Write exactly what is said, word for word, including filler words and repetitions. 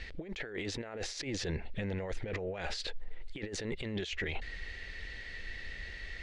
Winter is not a season in the North Middle West. It is an industry.